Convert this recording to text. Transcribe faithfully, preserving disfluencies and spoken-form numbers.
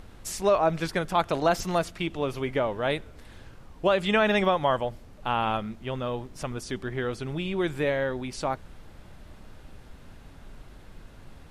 slow. I'm just going to talk to less and less people as we go, right? Well, if you know anything about Marvel, um, you'll know some of the superheroes. And we were there. We saw